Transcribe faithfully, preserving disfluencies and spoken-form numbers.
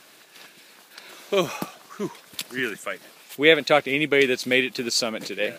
Oh, whew, really fighting. We haven't talked to anybody that's made it to the summit today.